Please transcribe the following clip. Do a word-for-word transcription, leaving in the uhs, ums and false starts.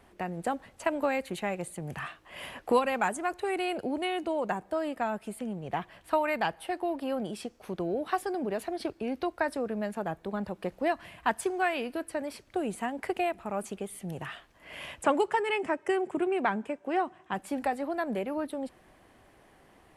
있다는 점 참고해 주셔야겠습니다. 구월의 마지막 토요일인 오늘도 낮더위가 기승입니다. 서울의 낮 최고 기온 이십구 도, 화수는 무려 삼십일 도까지 오르면서 낮 동안 덥겠고요. 아침과의 일교차는 십 도 이상 크게 벌어지겠습니다. 전국 하늘엔 가끔 구름이 많겠고요. 아침까지 호남 내륙을 중심